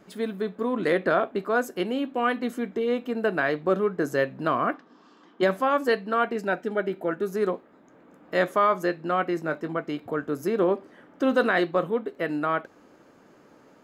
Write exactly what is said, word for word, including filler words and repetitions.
which will be proved later, because any point if you take in the neighborhood z naught, f of z naught is nothing but equal to zero. F of z naught is nothing but equal to zero through the neighborhood n naught.